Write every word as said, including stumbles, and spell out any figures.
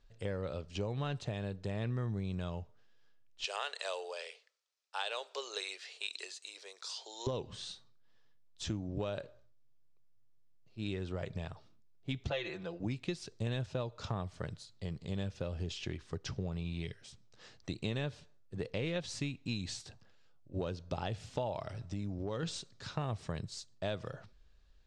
era of Joe Montana, Dan Marino, John Elway, I don't believe he is even close to what he is right now. He played in the weakest N F L conference in N F L history for twenty years. The N F, the A F C East was by far the worst conference ever.